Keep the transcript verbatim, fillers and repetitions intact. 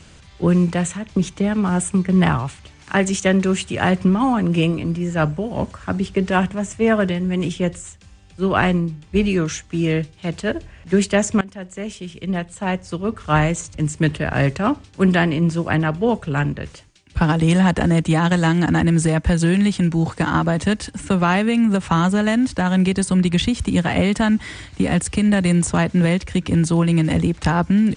Und das hat mich dermaßen genervt. Als ich dann durch die alten Mauern ging in dieser Burg, habe ich gedacht, was wäre denn, wenn ich jetzt so ein Videospiel hätte, durch das man tatsächlich in der Zeit zurückreist ins Mittelalter und dann in so einer Burg landet. Parallel hat Annette jahrelang an einem sehr persönlichen Buch gearbeitet, Surviving the Fatherland. Darin geht es um die Geschichte ihrer Eltern, die als Kinder den Zweiten Weltkrieg in Solingen erlebt haben.